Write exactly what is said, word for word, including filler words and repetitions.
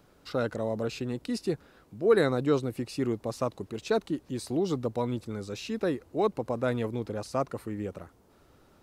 Шая кровообращения кисти более надежно фиксирует посадку перчатки и служит дополнительной защитой от попадания внутрь осадков и ветра.